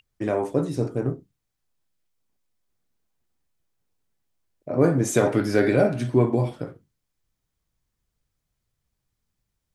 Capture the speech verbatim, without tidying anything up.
Il a refroidi ça après, non? Ah ouais, mais c'est un peu désagréable du coup à boire, frère.